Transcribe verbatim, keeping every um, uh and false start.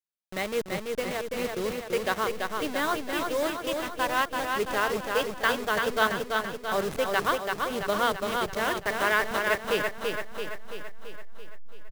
मैंने मैंने अपने दोस्त से कहा कि मैं उसके दोस्त के सकारात्मक विचारों से तंग आ चुका हूँ और उसे कहा कि वह अपने विचार सकारात्मक रखे।